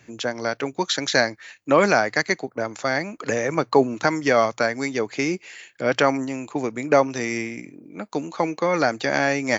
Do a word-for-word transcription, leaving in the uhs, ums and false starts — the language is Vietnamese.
rằng là Trung Quốc sẵn sàng nối lại các cái cuộc đàm phán để mà cùng thăm dò tài nguyên dầu khí ở trong những khu vực Biển Đông thì nó cũng không có làm cho ai ngạc